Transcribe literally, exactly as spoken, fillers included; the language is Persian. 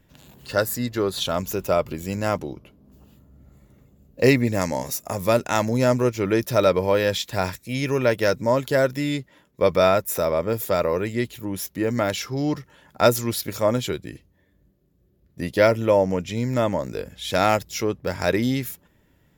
کسی جز شمس تبریزی نبود. ای بی نماز، اول عمویم را جلوی طلبه هایش تحقیر و لگدمال کردی و بعد سبب فرار یک روسپی مشهور از روسپی خانه شدی. دیگر لام و جیم نمانده، شرط شد به حریف